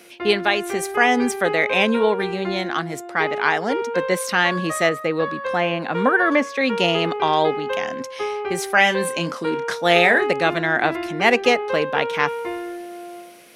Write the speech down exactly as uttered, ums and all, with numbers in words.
He invites his friends for their annual reunion on his private island, but this time he says they will be playing a murder mystery game all weekend. His friends include Claire, the governor of Connecticut, played by Kath